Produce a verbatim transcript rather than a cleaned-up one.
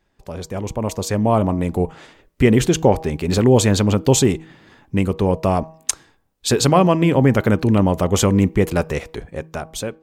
tai halusi panostaa siihen maailman niin kuin pieni yksityiskohtiinkin, niin se luo siihen semmoisen tosi, niin kuin tuota, se, se maailma on niin omintakainen tunnelmaltaan, kun se on niin pietillä tehty, että se